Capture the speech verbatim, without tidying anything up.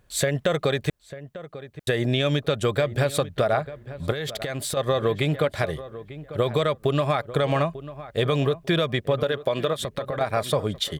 Centre କରିଥି centre କରିଥି ଯାଇ ନିୟମିତ ଯୋଗାଭ୍ୟାସ ଦ୍ୱାରା ବ୍ରେଷ୍ଟ କ୍ୟାନ୍ସରର ରୋଗୀଙ୍କଠାରେ ରୋଗର ପୁନଃ ଆକ୍ରମଣ ଏବଂ ମୃତ୍ୟୁର ବିପଦରେ ପନ୍ଦର ଶତକଡ଼ା ହ୍ରାସ ହୋଇଛି ।